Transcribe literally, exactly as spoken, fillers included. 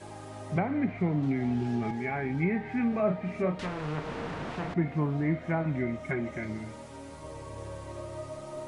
Ben mi sorumluyum bundan? Yani niye sizin bazı suratlarınızı çekmek zorundayım falan diyorum kendi kendime.